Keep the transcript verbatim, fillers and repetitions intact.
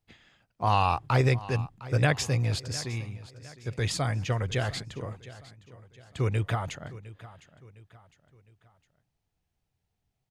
Uh, I think that the next thing is to see if they sign Jonah Jackson to a to a new contract.